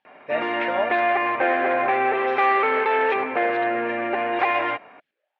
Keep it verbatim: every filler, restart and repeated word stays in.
That's Charles.